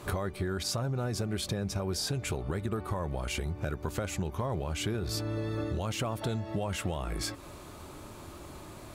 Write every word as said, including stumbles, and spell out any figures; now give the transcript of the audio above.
Car Care, Simon Eyes understands how essential regular car washing at a professional car wash is. Wash often, wash wise.